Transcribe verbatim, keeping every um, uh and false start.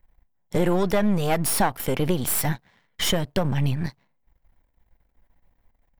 Ro dem ned, sakfører Vilse, skjøt dommeren inn.